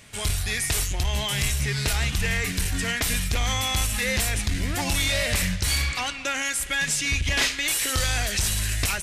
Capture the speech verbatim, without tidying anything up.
Disappointed like day turn to darkness. Oh yeah, under her spell she get me crushed. I